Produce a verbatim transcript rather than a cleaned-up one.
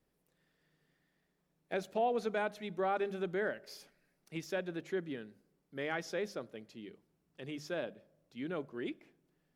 As Paul was about to be brought into the barracks, he said to the tribune, "May I say something to you?" And he said, "Do you know Greek?"